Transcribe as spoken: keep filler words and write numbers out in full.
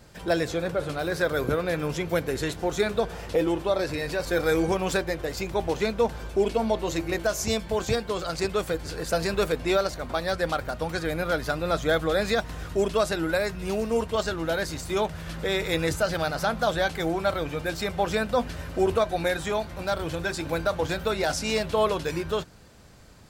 Las lesiones personales se redujeron en un cincuenta y seis por ciento, el hurto a residencias se redujo en un setenta y cinco por ciento, hurto en motocicletas cien por ciento, están siendo, están siendo efectivas las campañas de marcatón que se vienen realizando en la ciudad de Florencia, hurto a celulares, ni un hurto a celular existió eh, en esta Semana Santa, o sea que hubo una reducción del cien por ciento, hurto a comercio, una reducción del cincuenta por ciento y así en todos los delitos.